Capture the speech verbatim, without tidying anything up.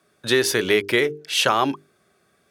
جے سے لے کے شام